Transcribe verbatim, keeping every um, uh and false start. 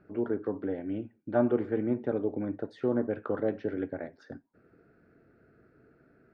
ridurre i problemi, dando riferimenti alla documentazione per correggere le carenze.